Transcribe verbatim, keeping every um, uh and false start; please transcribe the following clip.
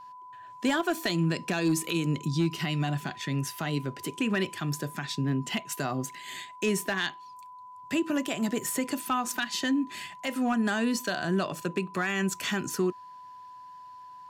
The other thing that goes in U K manufacturing's favour, particularly when it comes to fashion and textiles, is that people are getting a bit sick of fast fashion. Everyone knows that a lot of the big brands cancelled